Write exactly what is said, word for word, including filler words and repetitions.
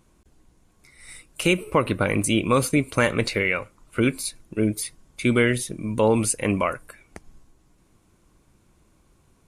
Cape porcupines eat mostly plant material: fruits, roots, tubers, bulbs and bark.